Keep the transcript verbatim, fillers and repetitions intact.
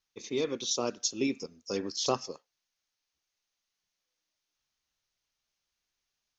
If he ever decided to leave them, they would suffer.